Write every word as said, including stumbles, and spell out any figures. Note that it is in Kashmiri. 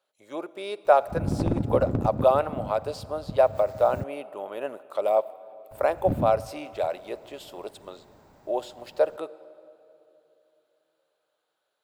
یورپی طاقتن سۭتۍ گۄڈٕ افغان محادس منٛز یا برطانوی ڈومینین خلاف فرانکو فارسی جارحیت چہِ صورژ منٛز اوس مشترکہٕ